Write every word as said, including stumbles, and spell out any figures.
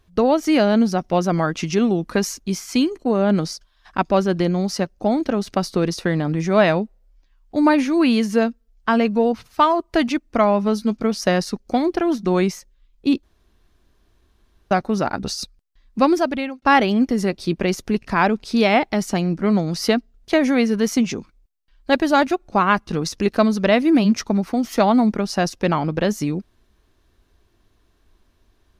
doze anos após a morte de Lucas e cinco anos após a denúncia contra os pastores Fernando e Joel, uma juíza alegou falta de provas no processo contra os dois e acusados. Vamos abrir um parêntese aqui para explicar o que é essa impronúncia que a juíza decidiu. No episódio quatro, explicamos brevemente como funciona um processo penal no Brasil.